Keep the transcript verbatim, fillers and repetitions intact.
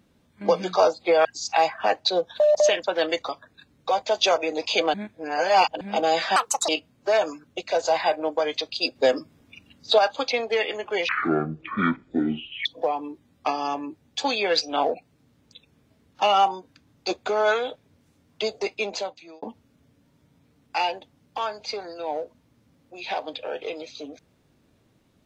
Mm-hmm. But because there's, I had to send for them because I got a job in the Cayman mm-hmm. Islands, and I had to take them because I had nobody to keep them. So I put in their immigration papers from um, two years now. Um, the girl did the interview, and until now, we haven't heard anything.